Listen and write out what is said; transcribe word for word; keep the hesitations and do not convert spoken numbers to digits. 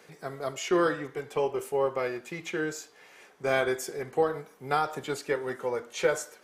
I'm, I'm sure you've been told before by your teachers that it's important not to just get what we call a chest